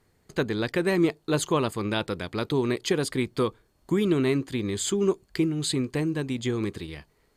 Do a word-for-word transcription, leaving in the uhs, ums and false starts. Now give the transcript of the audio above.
dell'Accademia, la scuola fondata da Platone, c'era scritto: qui non entri nessuno che non si intenda di geometria.